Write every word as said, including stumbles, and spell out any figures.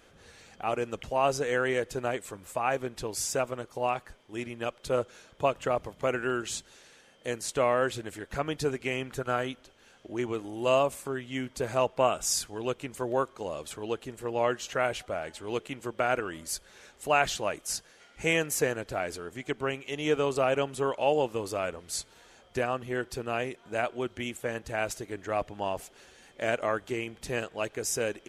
out in the plaza area tonight from five until seven o'clock, leading up to puck drop of Predators and Stars. And if you're coming to the game tonight, we would love for you to help us. We're looking for work gloves. We're looking for large trash bags. We're looking for batteries, flashlights, hand sanitizer. If you could bring any of those items or all of those items down here tonight, that would be fantastic, and drop them off at our game tent. Like I said,